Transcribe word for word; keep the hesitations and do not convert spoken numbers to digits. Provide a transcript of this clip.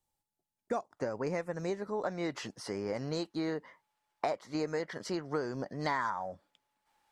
Doctor, we have a medical emergency and need you at the emergency room now.